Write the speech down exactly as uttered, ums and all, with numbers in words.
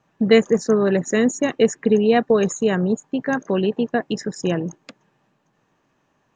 Desde su adolescencia escribía poesía mística, política y social.